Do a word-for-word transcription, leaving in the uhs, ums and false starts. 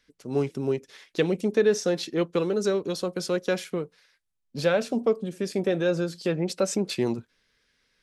Muito, muito. Que é muito interessante. Eu, pelo menos, eu, eu sou uma pessoa que acho, já acho um pouco difícil entender, às vezes, o que a gente tá sentindo.